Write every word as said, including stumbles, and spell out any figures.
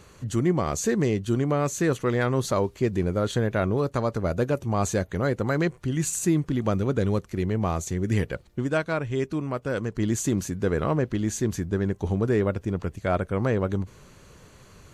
ජුනි මාසේ මේ ජුනි මාසේ ඔස්ට්‍රේලියානු සෞඛ්‍ය දිනදර්ශනයට අනුව තවත් වැදගත් මාසයක් වෙනවා. ඒ තමයි මේ පිලිස්සීම් පිළිබඳව දැනුවත් කිරීමේ මාසය විදිහට. විවිධාකාර හේතුන් මත මේ පිලිස්සීම් සිද්ධ වෙනවා. මේ පිලිස්සීම් සිද්ධ වෙන්නේ කොහොමද? ඒවට තියෙන ප්‍රතිකාර ක්‍රම, ඒ වගේම